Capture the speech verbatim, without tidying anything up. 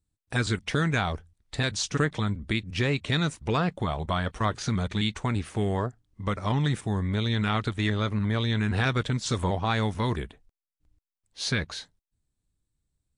As it turned out, Ted Strickland beat J. Kenneth Blackwell by approximately twenty-four, but only four million out of the eleven million inhabitants of Ohio voted. six.